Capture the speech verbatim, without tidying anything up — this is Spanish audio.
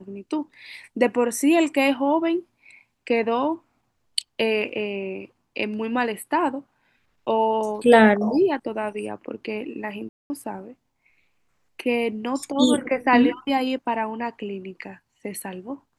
magnitud. De por sí, el que es joven quedó eh, eh, en muy mal estado, o Claro. todavía, todavía, porque la gente no sabe que no todo el Y, que salió de ahí para una clínica se salvó.